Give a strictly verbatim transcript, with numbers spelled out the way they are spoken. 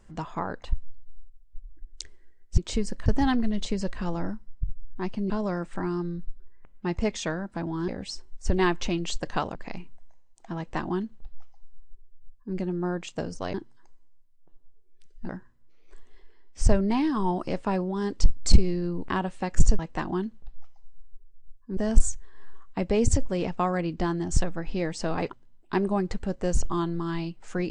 the heart. So choose a. So then I'm going to choose a color. I can color from my picture if I want. So now I've changed the color. Okay, I like that one. I'm going to merge those like. So now if I want to add effects to like that one, this, I basically have already done this over here. So I, I'm going to put this on my free